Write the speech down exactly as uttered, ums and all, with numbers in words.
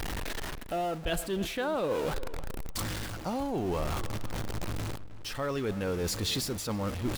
Uh, Best in Show. Oh. Uh, Charlie would know this because she said someone who